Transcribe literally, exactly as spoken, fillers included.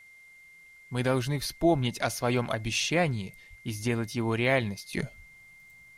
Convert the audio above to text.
Мы должны вспомнить о своем обещании и сделать его реальностью.